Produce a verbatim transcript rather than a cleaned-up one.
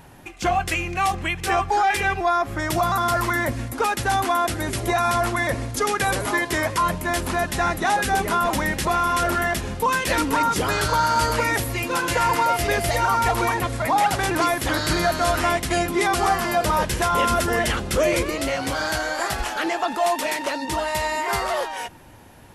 Shorty now with the boy them want fi war we, cut and want fi scare we. Through them see the hottest set and girl them how we party. Boy them want fi war we, cut and want fi scare we. All me life we play down like the game when them Atari. Them full of greed in them, I never go where them dwell.